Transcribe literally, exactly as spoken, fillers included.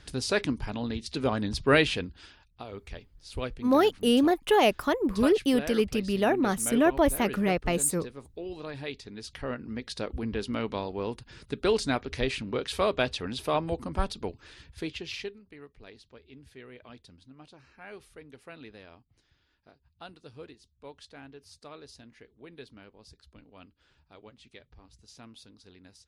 The second panel needs divine inspiration. Okay, swiping মই এইমাত্ৰ এখন ভুল ইউটিলিটি বিলৰ মাচুলৰ পইচা ঘূৰাই পাইছো। Of all that I hate in this current mixed-up Windows Mobile world, the built-in application works far better and is far more compatible. Features shouldn't be replaced by inferior items, no matter how finger-friendly they are. Uh, under the hood, it's bog-standard, stylus-centric Windows Mobile six point one uh, once you get past the Samsung silliness.